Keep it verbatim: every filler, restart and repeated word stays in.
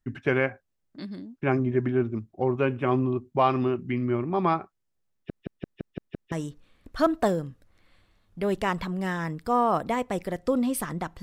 Jüpiter'e Hı hı. falan gidebilirdim. Orada canlılık var mı bilmiyorum ama เพิ่มเติมโดยการทำงานก็ได้ไปกระตุ้นให้สารดับ